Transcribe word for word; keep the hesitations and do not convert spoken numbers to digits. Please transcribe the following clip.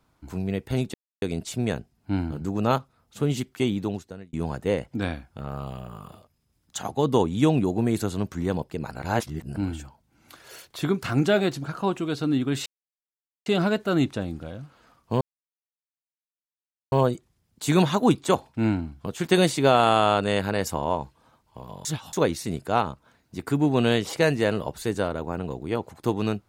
국민의 편익적인 측면 음. 어, 누구나 손쉽게 이동수단을 이용하되 네. 어, 적어도 이용 요금에 있어서는 불리함 없게 말하라 하시는 음. 거죠. 지금 당장에 지금 카카오 쪽에서는 이걸 시행하겠다는 입장인가요? 어, 어 지금 하고 있죠. 음. 어, 출퇴근 시간에 한해서 어, 수가 있으니까 이제 그 부분을 시간 제한을 없애자라고 하는 거고요. 국토부는